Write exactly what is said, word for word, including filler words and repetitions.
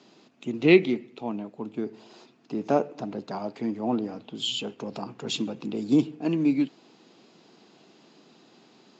딘데기 돈에 고르게 데이터 단다 자큰 용리야 두지 저다 조심받는데 이 아니 미규